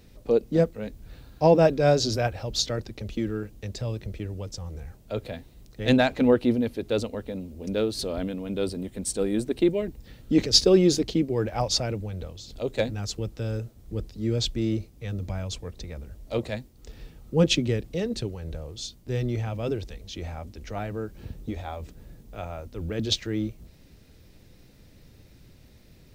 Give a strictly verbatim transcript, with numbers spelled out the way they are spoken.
Put? Yep. Right. All that does is that helps start the computer and tell the computer what's on there. Okay. Okay. And that can work even if it doesn't work in Windows, so I'm in Windows and you can still use the keyboard? You can still use the keyboard outside of Windows. Okay. And that's what the, what the U S B and the BIOS work together. Okay. Once you get into Windows, then you have other things. You have the driver, you have uh, the registry,